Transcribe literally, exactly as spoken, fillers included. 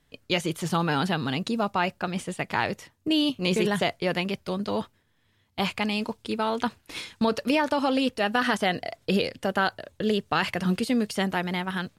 ja sitten se some on semmoinen kiva paikka, missä sä käyt. Niin, Niin sitten se jotenkin tuntuu ehkä niin kuin kivalta. Mutta vielä tuohon liittyen vähän sen, tota, liippaa ehkä tuohon kysymykseen tai menee vähän